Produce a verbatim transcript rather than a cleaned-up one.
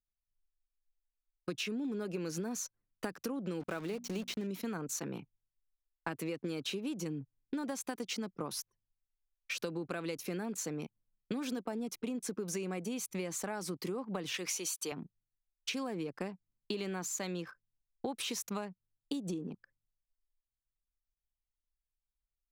Почему многим из нас так трудно управлять личными финансами? Ответ не очевиден, но достаточно прост. Чтобы управлять финансами, нужно понять принципы взаимодействия сразу трех больших систем — человека или нас самих, общества и денег.